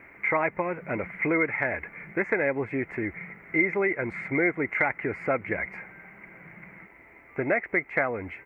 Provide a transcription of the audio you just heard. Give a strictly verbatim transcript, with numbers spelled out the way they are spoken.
tripod and a fluid head. This enables you to easily and smoothly track your subject. The next big challenge